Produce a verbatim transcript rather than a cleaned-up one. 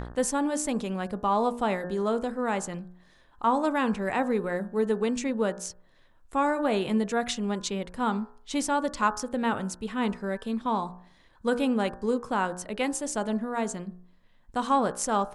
The sun was sinking like a ball of fire below the horizon. All around her, everywhere, were the wintry woods. Far away in the direction whence she had come, she saw the tops of the mountains behind Hurricane Hall, looking like blue clouds against the southern horizon. The hall itself